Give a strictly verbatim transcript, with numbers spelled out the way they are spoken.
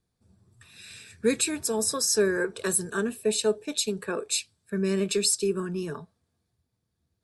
Richards also served as an unofficial pitching coach for manager Steve O'Neill.